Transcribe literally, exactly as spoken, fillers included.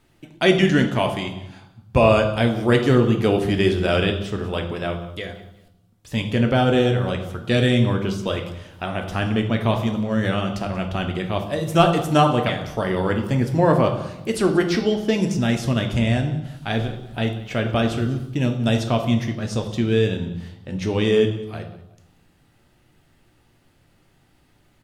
I do drink coffee, but I regularly go a few days without it, sort of like without yeah. thinking about it or like forgetting or just like I don't have time to make my coffee in the morning. I don't, I don't have time to get coffee. It's not It's not like yeah. a priority thing. It's more of a, it's a ritual thing. It's nice when I can. I've, I try to buy sort of, you know, nice coffee and treat myself to it and enjoy it. I